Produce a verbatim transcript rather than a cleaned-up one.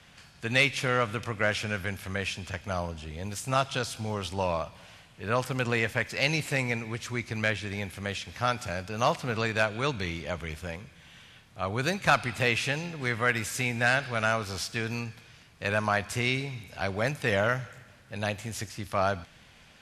the nature of the progression of information technology. And it's not just Moore's law. It ultimately affects anything in which we can measure the information content, and ultimately that will be everything. Uh, within computation, we've already seen that. When I was a student at M I T, I went there in nineteen sixty-five